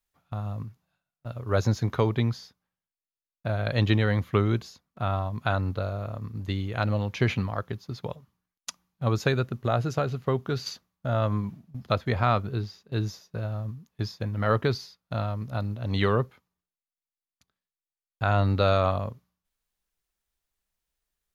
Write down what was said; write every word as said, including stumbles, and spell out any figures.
um, uh, resins and coatings, uh, engineering fluids, um, and um, the animal nutrition markets as well. I would say that the plasticizer focus um, that we have is is um, is in Americas um, and and Europe, and uh,